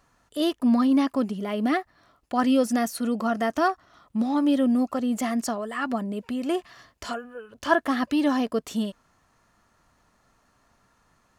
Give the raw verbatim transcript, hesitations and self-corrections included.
एक महिनाको ढिलाइमा परियोजना सुरु गर्दा त म मेरो नोकरी जान्छ होला भन्ने पिरले थरथर काँपिरहेको थिएँ।